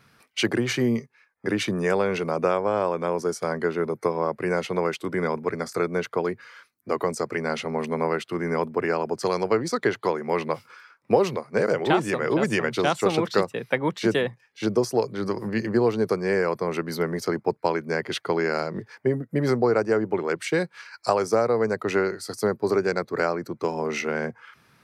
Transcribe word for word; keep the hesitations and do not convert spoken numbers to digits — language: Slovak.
Čiže Gríši, Gríši nielen, že nadáva, ale naozaj sa angažuje do toho a prináša nové študijné odbory na stredné školy. Dokonca prináša možno nové študijné odbory alebo celé nové vysoké školy, možno. Možno, neviem, časom, uvidíme, časom, uvidíme, čo, časom čo všetko. Určite, tak určite. Že, že, doslo, že do, vy, vyložene to nie je o tom, že by sme my chceli podpaliť nejaké školy a my, my, my by sme boli radi, aby boli lepšie, ale zároveň akože sa chceme pozrieť aj na tú realitu toho, že